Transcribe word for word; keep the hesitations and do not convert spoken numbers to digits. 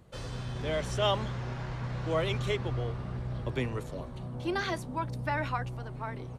There are some who are incapable of being reformed. Tina has worked very hard for the party.